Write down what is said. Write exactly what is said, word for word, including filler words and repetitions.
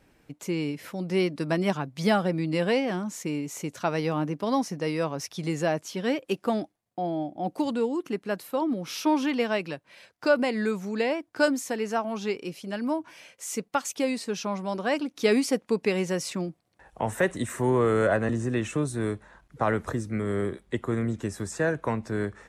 Été fondé de manière à bien rémunérer hein, ces, ces travailleurs indépendants. C'est d'ailleurs ce qui les a attirés. Et quand, en, en cours de route, les plateformes ont changé les règles, comme elles le voulaient, comme ça les arrangeait. Et finalement, c'est parce qu'il y a eu ce changement de règles qu'il y a eu cette paupérisation. En fait, il faut euh, analyser les choses euh, par le prisme euh, économique et social. Quand euh,